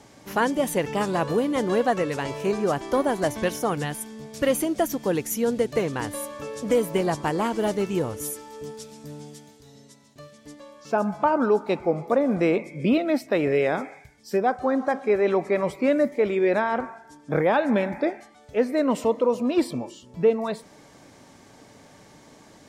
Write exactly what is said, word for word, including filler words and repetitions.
fan de acercar la buena nueva del Evangelio a todas las personas, presenta su colección de temas, Desde la Palabra de Dios. San Pablo, que comprende bien esta idea, se da cuenta que de lo que nos tiene que liberar realmente es de nosotros mismos, de nuestra